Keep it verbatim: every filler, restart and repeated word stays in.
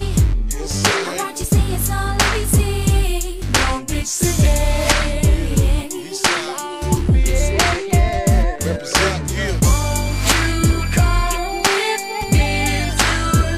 I want you see it's all let me see. Long Beach City.